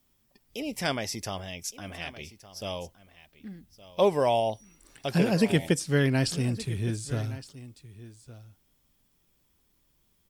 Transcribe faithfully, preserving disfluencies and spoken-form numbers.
anytime I see Tom Hanks, anytime I'm happy. Tom so Hanks, I'm happy. Mm. So overall, I, I think it fits very nicely into his. Very uh, nicely into his. Uh,